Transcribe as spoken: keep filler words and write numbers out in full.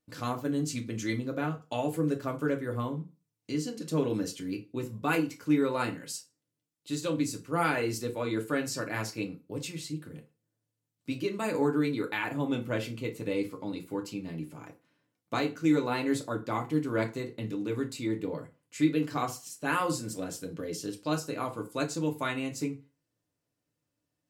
confidence you've been dreaming about, all from the comfort of your home, isn't a total mystery with Byte clear aligners. Just don't be surprised if all your friends start asking, what's your secret? Begin by ordering your at-home impression kit today for only fourteen ninety-five. Byte clear aligners are doctor-directed and delivered to your door. Treatment costs thousands less than braces, plus they offer flexible financing.